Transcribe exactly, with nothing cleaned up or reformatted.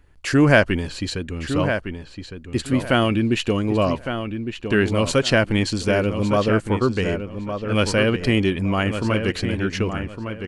True happiness, he said to himself, True happiness, he said to himself, is to be found in bestowing love. There is no such happiness as that of the mother for her babe, unless I have attained it in mine for my vixen and her children.